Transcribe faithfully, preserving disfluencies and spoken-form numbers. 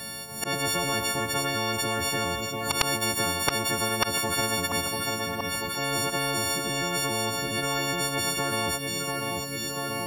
Thank you so much for coming on to our show. Regina, thank you very much for having me. As, as usual, you know, I usually start off